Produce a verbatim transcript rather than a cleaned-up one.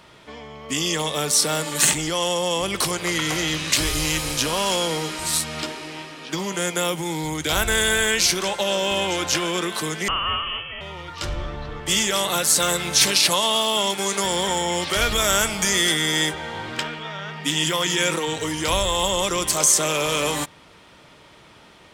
بیا اصلا خیال کنیم که اینجاست، دونه نبودنش رو آجر کنیم. بیا اصلا چشامونو ببندیم، بیا یه رویا رو تصور